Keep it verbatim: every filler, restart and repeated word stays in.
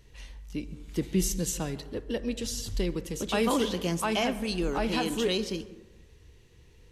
The, the business side. Let, let me just stay with this. But you I've voted against I every have, European treaty.